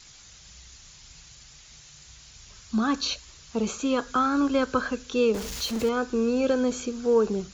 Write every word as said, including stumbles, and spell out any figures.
матч россия англия по хоккею чемпионат мира на сегодня